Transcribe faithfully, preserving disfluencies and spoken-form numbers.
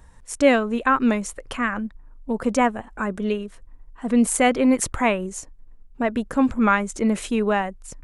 Still, the utmost that can, or could ever, I believe, have been said in its praise, might be compromised in a few words.